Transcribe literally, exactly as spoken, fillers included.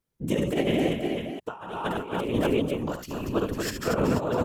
अतीव दुष्करः